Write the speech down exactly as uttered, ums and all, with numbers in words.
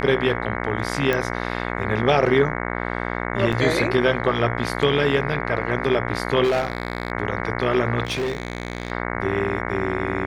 previa con policías en el barrio y okay. ellos se quedan con la pistola y andan cargando la pistola durante toda la noche de, de